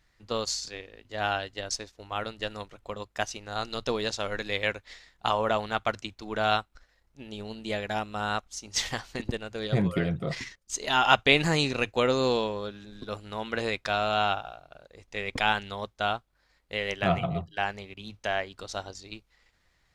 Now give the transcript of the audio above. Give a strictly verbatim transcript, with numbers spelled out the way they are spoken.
Dos eh, ya, ya se esfumaron, ya no recuerdo casi nada. No te voy a saber leer ahora una partitura ni un diagrama, sinceramente no te voy a poder. Entiendo. Sí, a- apenas y recuerdo los nombres de cada, este, de cada nota, eh, de la, ne- Ajá. la negrita y cosas así.